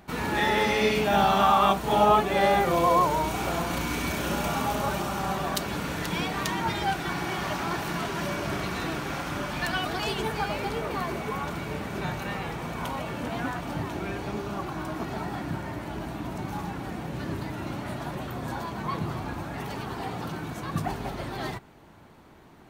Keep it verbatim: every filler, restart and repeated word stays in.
Reina poderosa.